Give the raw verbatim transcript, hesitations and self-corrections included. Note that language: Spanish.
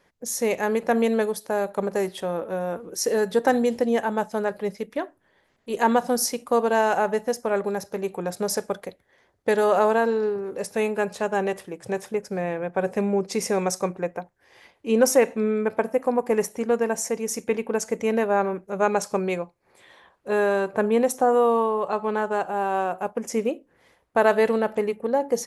Sí, a mí también me gusta, como te he dicho, eh, sí, eh, yo también tenía Amazon al principio y Amazon sí cobra a veces por algunas películas, no sé por qué, pero ahora el- estoy enganchada a Netflix. Netflix me, me parece muchísimo más completa. Y no sé, mm, me parece como que el estilo de las series y películas que tiene va, va más conmigo. Eh, también he estado abonada a Apple T V para ver una película que